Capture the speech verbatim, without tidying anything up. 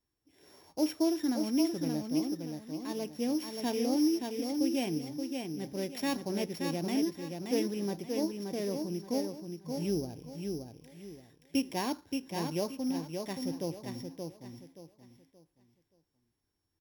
ως χώρος αναμονής των πελατών, αλλά και ως σαλόνι της οικογένειας, με προεξάρχον έπιπλο για μένα το εμβληματικό στερεοφωνικό Dual. Pick-up, ραδιόφωνο, κασετόφωνο.